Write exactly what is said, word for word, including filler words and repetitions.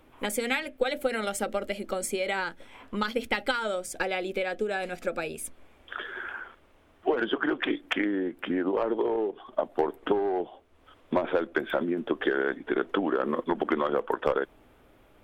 nacional, ¿cuáles fueron los aportes que considera más destacados a la literatura de nuestro país? Bueno, yo creo que, que, que Eduardo aportó más al pensamiento que a la literatura, no, no porque no haya aportado